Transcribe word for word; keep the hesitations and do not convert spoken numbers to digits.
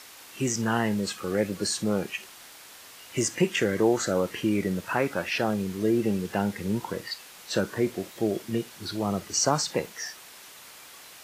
His name was forever besmirched. His picture had also appeared in the paper showing him leaving the Duncan inquest, so people thought Mick was one of the suspects.